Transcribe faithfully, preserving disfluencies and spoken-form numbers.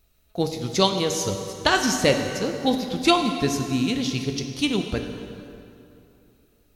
Конституционният съд. Тази седмица конституционните съдии решиха, че Кирил Петков